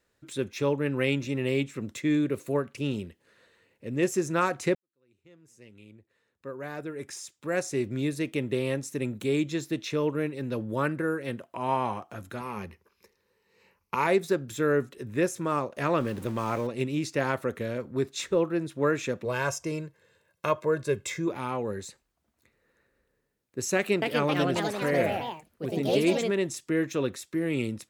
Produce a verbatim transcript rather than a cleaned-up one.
groups of children ranging in age from two to fourteen. And this is not typically hymn singing, but rather expressive music and dance that engages the children in the wonder and awe of God. I've observed this model, element of the model in East Africa with children's worship lasting upwards of two hours. The second, second element, element is prayer. prayer. With, with engagement in spiritual experience,